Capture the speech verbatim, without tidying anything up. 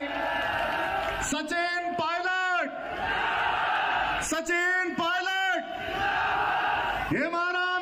Sachin Pilot, Sachin Pilot, Himaran.